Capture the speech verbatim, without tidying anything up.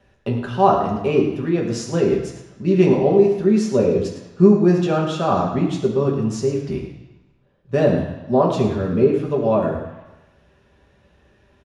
and caught and ate three of the slaves, leaving only three slaves, who with Janshah reached the boat in safety. Then, launching her, made for the water.